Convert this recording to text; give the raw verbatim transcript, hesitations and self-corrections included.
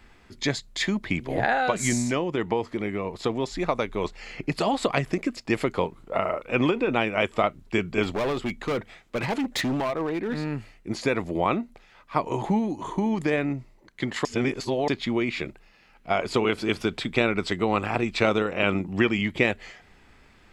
just two people, yes. but you know they're both going to go. So we'll see how that goes. It's also, I think it's difficult, uh, and Linda and I, I thought, did as well as we could, but having two moderators mm. instead of one, how who who then controls this whole situation? Uh, so if if the two candidates are going at each other and really you can't,